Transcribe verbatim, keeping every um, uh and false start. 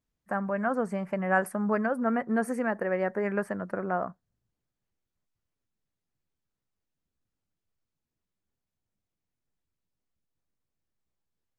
¿Están buenos o si en general son buenos? No me, no sé si me atrevería a pedirlos en otro lado.